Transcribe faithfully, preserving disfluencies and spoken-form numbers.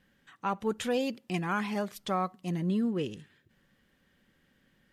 are portrayed in our health talk in a new way.